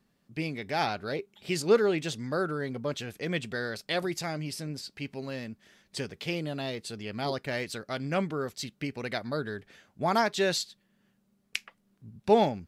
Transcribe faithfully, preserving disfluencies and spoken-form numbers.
being a god, right? He's literally just murdering a bunch of image bearers every time he sends people in to the Canaanites or the Amalekites or a number of t- people that got murdered. Why not just, boom,